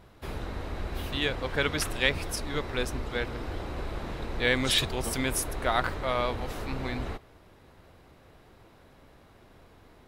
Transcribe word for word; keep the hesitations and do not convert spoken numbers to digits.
vier. Okay, du bist rechts über Pleasant Valley. Ja, ich muss schon trotzdem jetzt gar äh, Waffen holen.